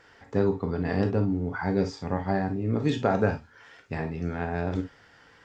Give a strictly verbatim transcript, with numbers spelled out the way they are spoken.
محتاجه كبني آدم وحاجة الصراحة يعني ما فيش بعدها، يعني ما